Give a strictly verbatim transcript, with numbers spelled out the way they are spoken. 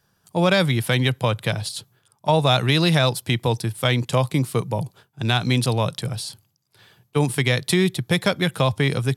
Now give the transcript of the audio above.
or wherever you find your podcasts. All that really helps people to find Talking Football, and that means a lot to us. Don't forget too to pick up your copy of the